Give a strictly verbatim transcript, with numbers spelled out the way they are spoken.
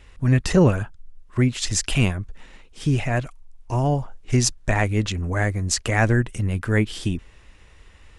When Attila reached his camp, he had all his baggage and wagons gathered in a great heap.